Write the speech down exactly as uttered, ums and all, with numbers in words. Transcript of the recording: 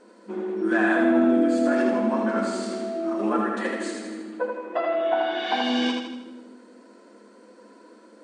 that only the special among us uh, will ever taste.